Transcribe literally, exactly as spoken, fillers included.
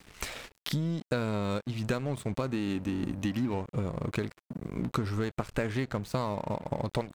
qui euh, évidemment ne sont pas des, des, des livres euh, que je vais partager comme ça en, en, en tant